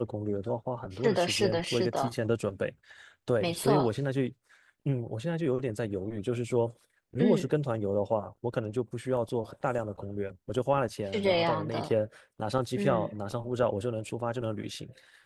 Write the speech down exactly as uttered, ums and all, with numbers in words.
的攻略，都要花很多的时间做一个提前的准备。对，所以我现在就，嗯，我现在就有点在犹豫，就是说，如果是跟团游的话，嗯、我可能就不需要做大量的攻略，我就花了钱，然后到了那一天拿上机票、嗯、拿上护照，我就能出发，就能旅行。